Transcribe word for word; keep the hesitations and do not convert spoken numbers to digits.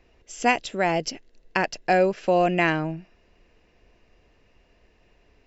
Set red at oh four now.